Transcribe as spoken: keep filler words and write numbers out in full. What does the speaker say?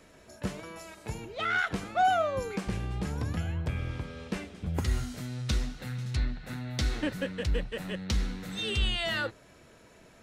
Yahoo! Yeah!